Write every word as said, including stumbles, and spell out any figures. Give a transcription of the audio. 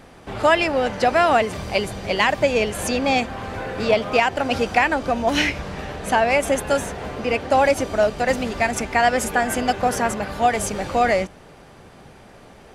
Hollywood, yo veo el, el, el arte y el cine y el teatro mexicano como, ¿sabes? Estos directores y productores mexicanos que cada vez están haciendo cosas mejores y mejores.